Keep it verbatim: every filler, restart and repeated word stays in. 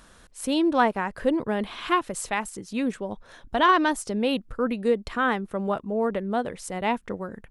Seemed like I couldn't run half as fast as usual, but I must have made pretty good time from what Mord and Mother said afterward.